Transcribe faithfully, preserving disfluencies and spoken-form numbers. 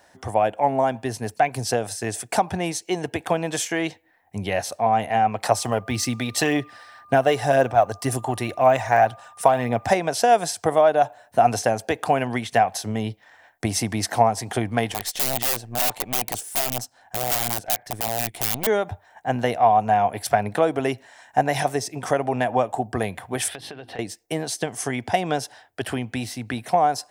provide online business banking services for companies in the Bitcoin industry. And yes, I am a customer of B C B too. Now, they heard about the difficulty I had finding a payment service provider that understands Bitcoin and reached out to me. B C B's clients include major exchanges, market makers, funds, and owners active in the U K and Europe, and they are now expanding globally. And they have this incredible network called Blink, which facilitates instant free payments between B C B clients